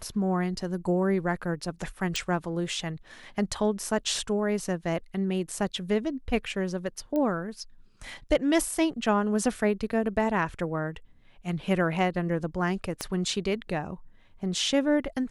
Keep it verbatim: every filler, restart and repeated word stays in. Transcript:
depths more into the gory records of the French Revolution and told such stories of it and made such vivid pictures of its horrors that Miss Saint John was afraid to go to bed afterward, and hid her head under the blankets when she did go, and shivered and